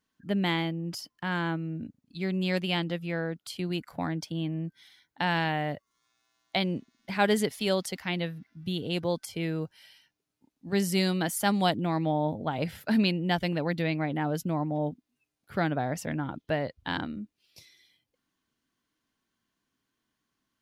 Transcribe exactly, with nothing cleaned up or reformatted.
the mend. Um, you're near the end of your two week quarantine. Uh, and how does it feel to kind of be able to resume a somewhat normal life? I mean, nothing that we're doing right now is normal, coronavirus or not, but um,